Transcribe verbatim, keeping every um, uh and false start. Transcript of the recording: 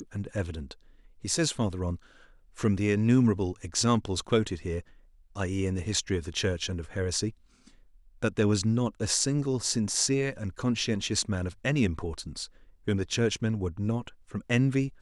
and evident. He says farther on, from the innumerable examples quoted here, that is in the history of the Church and of heresy, that there was not a single sincere and conscientious man of any importance whom the churchmen would not, from envy